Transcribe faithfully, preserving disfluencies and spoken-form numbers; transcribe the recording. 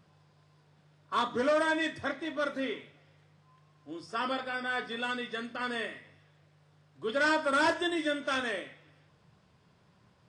આ ભિલોડાની ધરતી પરથી હું સાબરકાંઠા જિલ્લાની જનતાને, ગુજરાત રાજ્યની જનતાને